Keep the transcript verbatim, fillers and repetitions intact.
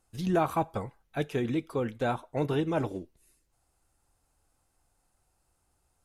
Villars-Rapin accueille l'école d'art André Malraux.